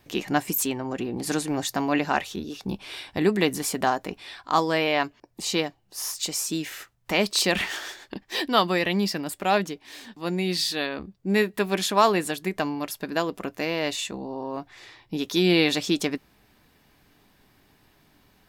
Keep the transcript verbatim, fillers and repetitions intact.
таких на офіційному рівні. Зрозуміло, що там олігархи їхні люблять засідати, але ще з часів Тетчер, ну або і раніше насправді, вони ж не товаришували і завжди там розповідали про те, що які жахіття від